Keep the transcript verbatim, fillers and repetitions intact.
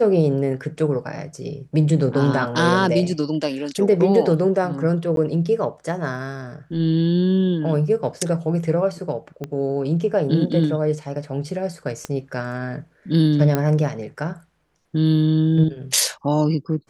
적이 있는 그쪽으로 가야지. 아, 민주노동당 뭐 아, 이런데. 민주노동당 이런 근데 쪽으로? 민주노동당 음, 그런 쪽은 인기가 없잖아. 어, 음, 인기가 없으니까 거기 들어갈 수가 없고, 인기가 음, 있는데 음, 들어가야지 자기가 정치를 할 수가 있으니까 음, 전향을 한 게 아닐까? 음. 음. 어, 이거